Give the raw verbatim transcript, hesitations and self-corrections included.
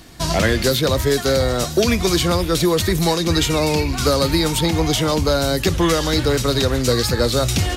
Ara aquest cas ja l'ha fet uh, un incondicional que es diu Steve Moore, incondicional de la D M C, incondicional d'aquest programa i també pràcticament d'aquesta casa.